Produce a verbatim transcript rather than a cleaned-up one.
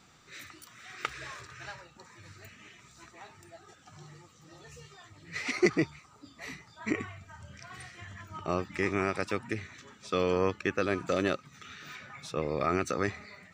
Okay mga kachokti. So kita lang kita niya. So angat sa way.